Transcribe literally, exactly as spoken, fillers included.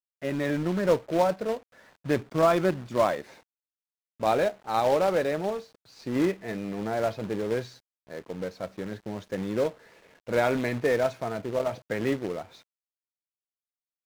en el número cuatro de Private Drive. ¿Vale? Ahora veremos si en una de las anteriores eh, conversaciones que hemos tenido realmente eras fanático de las películas.